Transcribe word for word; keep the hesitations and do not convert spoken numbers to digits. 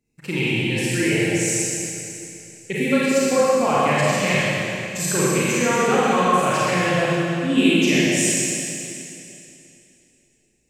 Canadian Experience. If you'd like to support the podcast, you can. Just go to patreon dot com slash Canada E H S.